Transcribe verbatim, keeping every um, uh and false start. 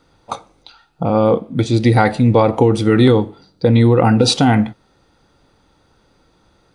uh, which is the hacking barcodes video, then you would understand